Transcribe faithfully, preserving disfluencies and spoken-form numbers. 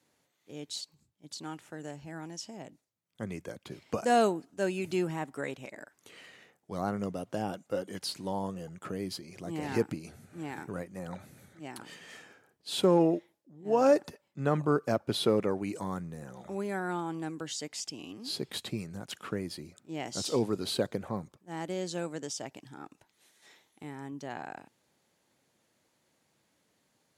it's it's not for the hair on his head. I need that too. But though though you do have great hair. Well, I don't know about that, but it's long and crazy, like yeah. a hippie yeah. right now. Yeah. So what number episode are we on now? We are on number sixteen. sixteen. That's crazy. Yes. That's over the second hump. That is over the second hump. And uh,